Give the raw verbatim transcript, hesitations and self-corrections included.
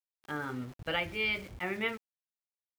Um, but I did, I remember